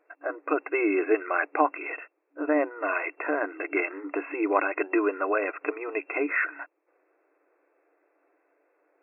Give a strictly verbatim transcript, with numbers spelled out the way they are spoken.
and put these in my pocket. Then I turned again to see what I could do in the way of communication.